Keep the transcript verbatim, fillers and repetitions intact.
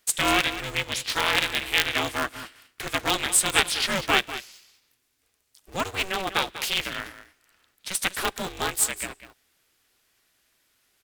stood until he was tried and then handed over to the Romans. So that's true, but what do we know about Peter just a couple months ago?